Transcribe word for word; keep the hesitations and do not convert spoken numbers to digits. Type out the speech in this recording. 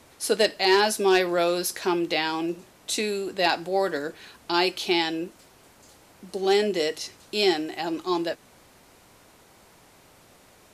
so that as my rows come down to that border, I can blend it in on, on that